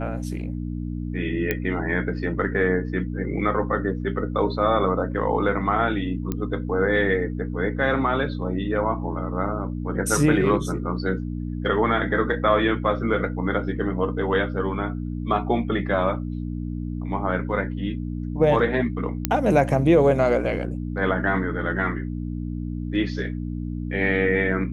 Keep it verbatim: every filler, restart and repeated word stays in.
Ah, sí. Sí, es que imagínate, siempre que siempre una ropa que siempre está usada, la verdad que va a oler mal y incluso te puede, te puede caer mal eso ahí abajo, la verdad, podría ser Sí, peligroso. sí. Entonces, creo que una, creo que estaba bien fácil de responder, así que mejor te voy a hacer una más complicada. Vamos a ver por aquí. Por Bueno, ejemplo, ah, me la cambió. Bueno, hágale, hágale. te la cambio, te la cambio. Dice, eh,